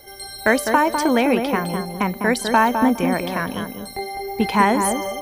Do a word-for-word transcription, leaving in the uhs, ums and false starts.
First five Tulare County and first five Madera County. Because